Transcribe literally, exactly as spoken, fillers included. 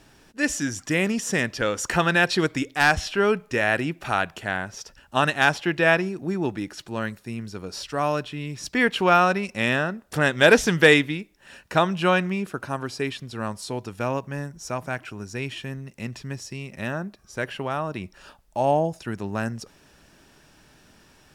This is Danny Santos coming at you with the Astro Daddy podcast. On Astro Daddy, we will be exploring themes of astrology, spirituality, and plant medicine, baby. Come join me for conversations around soul development, self-actualization, intimacy, and sexuality, all through the lens